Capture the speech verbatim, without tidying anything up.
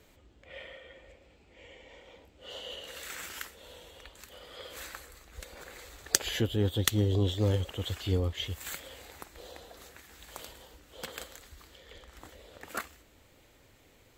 Что-то я такие не знаю, кто такие вообще.